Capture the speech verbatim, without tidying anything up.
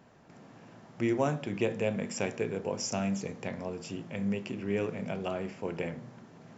We want to get them excited about science and technology and make it real and alive for them.